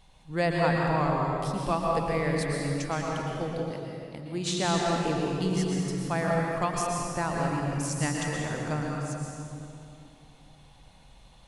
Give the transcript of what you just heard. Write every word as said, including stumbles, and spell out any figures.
Red Hot Bar will keep off the bears when they try to get hold of it, and we shall be able easily to fire across without letting them snatch away our guns.